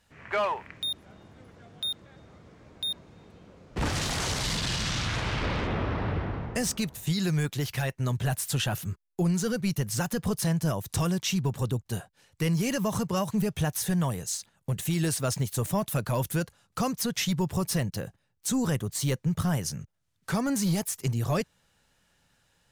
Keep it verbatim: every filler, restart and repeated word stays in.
Go! Es gibt viele Möglichkeiten, um Platz zu schaffen. Unsere bietet satte Prozente auf tolle Tchibo-Produkte. Denn jede Woche brauchen wir Platz für Neues. Und vieles, was nicht sofort verkauft wird, kommt zu Tchibo Prozente. Zu reduzierten Preisen. Kommen Sie jetzt in die Reut...